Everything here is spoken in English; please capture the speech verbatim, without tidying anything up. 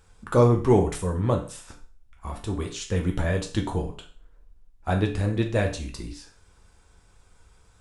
go abroad for a month, after which they repaired to court and attended their duties.